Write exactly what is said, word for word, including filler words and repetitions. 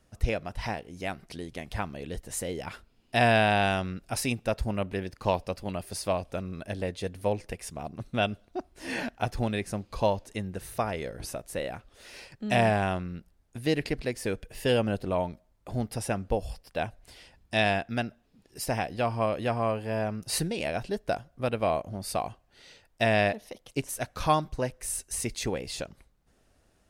temat här egentligen, kan man ju lite säga. Um, alltså inte att hon har blivit caught, att hon har försvarat en alleged våldtäktsman, men att hon är liksom caught in the fire, så att säga. Mm. Um, videoklipp läggs upp, fyra minuter lång. Hon tar sen bort det. Uh, men så här, jag har, jag har um, summerat lite vad det var hon sa. Uh, Perfekt. It's a complex situation.